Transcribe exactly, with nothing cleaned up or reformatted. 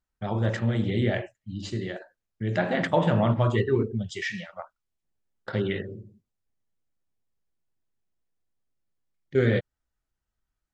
然后再成为爷爷一系列，因为大概朝鲜王朝也就这么几十年吧，可以。对，